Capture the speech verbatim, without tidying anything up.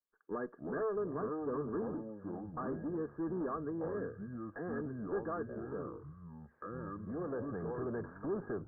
like Marilyn Lightstone Reads, Idea City on the Air, and The Garden Show. You're listening to an exclusive